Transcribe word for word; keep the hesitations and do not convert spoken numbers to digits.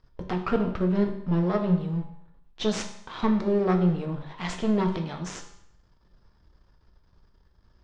but that couldn't prevent my loving you, just humbly loving you, asking nothing else.